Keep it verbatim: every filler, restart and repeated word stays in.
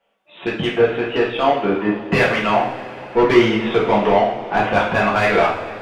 Ce type d'association de déterminants obéit cependant à certaines règles.